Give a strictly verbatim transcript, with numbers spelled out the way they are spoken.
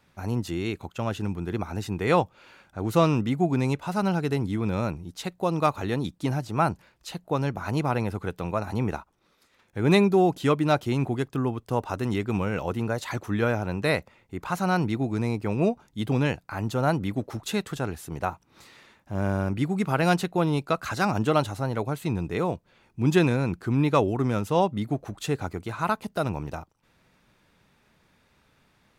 아닌지 걱정하시는 분들이 많으신데요. 우선 미국 은행이 파산을 하게 된 이유는 이 채권과 관련이 있긴 하지만 채권을 많이 발행해서 그랬던 건 아닙니다. 은행도 기업이나 개인 고객들로부터 받은 예금을 어딘가에 잘 굴려야 하는데 이 파산한 미국 은행의 경우 이 돈을 안전한 미국 국채에 투자를 했습니다. 어, 미국이 발행한 채권이니까 가장 안전한 자산이라고 할 수 있는데요. 문제는 금리가 오르면서 미국 국채 가격이 하락했다는 겁니다.